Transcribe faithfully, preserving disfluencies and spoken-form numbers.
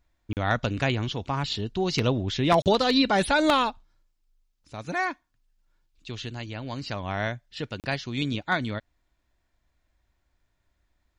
女儿本该阳寿八十，多写了五十，要活到一百三了。啥子呢？就是那阎王小儿是本该属于你二女儿。